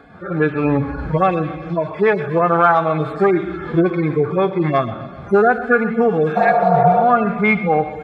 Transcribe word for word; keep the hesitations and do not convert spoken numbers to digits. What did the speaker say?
Little fun kids run around on the street looking for Pokemon. So that's pretty cool. It's actually drawing people